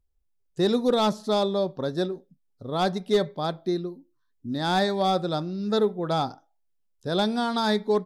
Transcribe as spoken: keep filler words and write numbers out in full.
తెలుగు రాష్ట్రాల్లో ప్రజలు, రాజకీయ పార్టీలు, న్యాయవాదులందరూ కూడా తెలంగాణ హైకోర్టు